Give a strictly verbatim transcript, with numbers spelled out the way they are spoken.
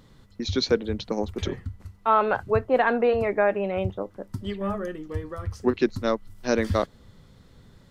He's just headed into the hospital. Um, Wicked, I'm being your guardian angel. You are anyway, Rax. Wicked's now heading back.